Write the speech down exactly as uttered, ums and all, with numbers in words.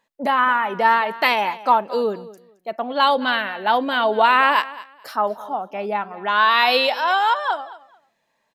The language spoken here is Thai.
ได้ได้แต่ก่อนอื่นแกต้องเล่ามาเล่ามาว่าเขาขอแกอย่างไรเออ